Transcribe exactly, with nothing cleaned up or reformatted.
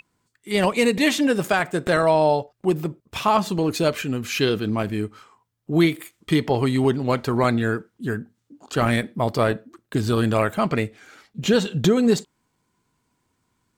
you know, in addition to the fact that they're all, with the possible exception of Shiv, in my view, weak people who you wouldn't want to run your your giant multi-gazillion dollar company, just doing this